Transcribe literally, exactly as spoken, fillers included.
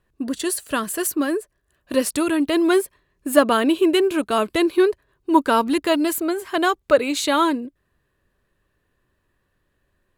بہٕ چھس فرانسس منٛز ریسٹورینٹن منٛز زبانہ ہٕنٛدین رکاوٹن ہنٛد مقابلہٕ کرنس منٛز ہنا پریشان۔